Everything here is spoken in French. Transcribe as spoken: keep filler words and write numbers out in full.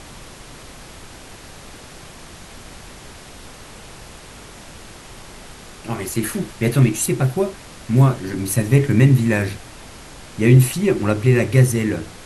Non mais c'est fou. Mais attends, mais tu sais pas quoi? Moi, je, mais ça devait être le même village. Il y a une fille, on l'appelait la gazelle.